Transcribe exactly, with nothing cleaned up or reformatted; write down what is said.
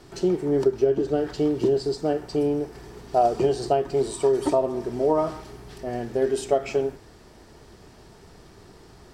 If you remember Judges nineteen, Genesis nineteen. Uh, Genesis nineteen is the story of Sodom and Gomorrah and their destruction.